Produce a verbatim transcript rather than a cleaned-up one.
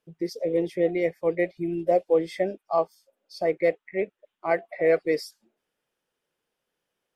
This eventually afforded him the position of psychiatric art therapist.